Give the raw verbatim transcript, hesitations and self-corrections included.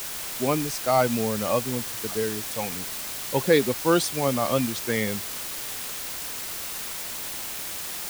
One to Sky Moore and the other one to Kadarius Toney. Okay, the first one I understand.